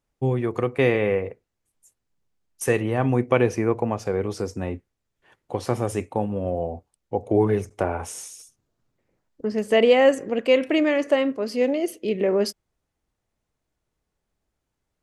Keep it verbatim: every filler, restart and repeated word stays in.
Uy, yo creo que sería muy parecido como a Severus Snape. Cosas así como ocultas. O sea, estarías, porque él primero estaba en pociones y luego